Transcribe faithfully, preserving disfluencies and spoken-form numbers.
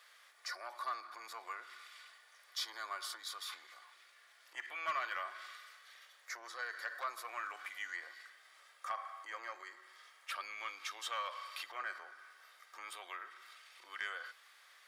정확한 분석을 진행할 수 있었습니다. 이뿐만 아니라 조사의 객관성을 높이기 위해 각 영역의 전문 조사 기관에도 분석을 의뢰해